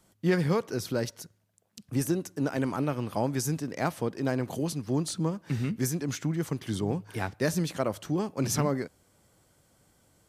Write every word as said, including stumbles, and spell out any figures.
Ihr hört es vielleicht, wir sind in einem anderen Raum, wir sind in Erfurt in einem großen Wohnzimmer, mhm. wir sind im Studio von Clouseau, ja. Der ist nämlich gerade auf Tour und mhm. das haben wir... Ge-